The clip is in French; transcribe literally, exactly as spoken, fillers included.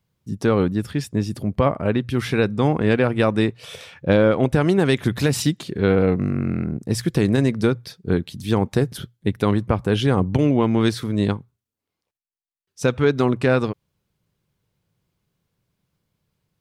auditeurs et auditrices n'hésiteront pas à aller piocher là-dedans et à les regarder. Euh, on termine avec le classique. Euh, est-ce que tu as une anecdote euh, qui te vient en tête et que tu as envie de partager, un bon ou un mauvais souvenir? Ça peut être dans le cadre